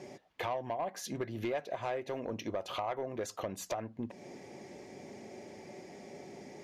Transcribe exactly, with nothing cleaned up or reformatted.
Karl Marx über die Werterhaltung und Übertragung des konstanten